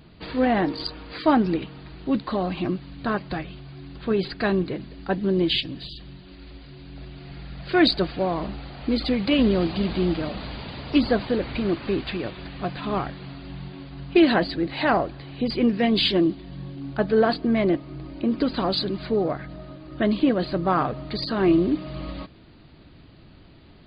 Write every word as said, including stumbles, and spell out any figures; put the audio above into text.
Friends fondly would call him Tatay for his candid admonitions. First of all, Mister Daniel D. Dingil is a Filipino patriot at heart. He has withheld his invention at the last minute in two thousand four when he was about to sign